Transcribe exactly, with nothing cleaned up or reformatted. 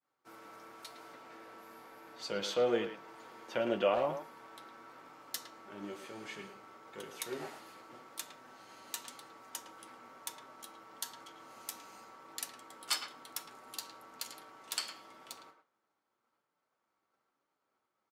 So slowly turn the dial and your film should go through.